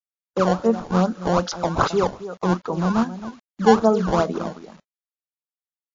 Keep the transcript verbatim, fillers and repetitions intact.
Per a fer front a l'expansió otomana des d'Algèria.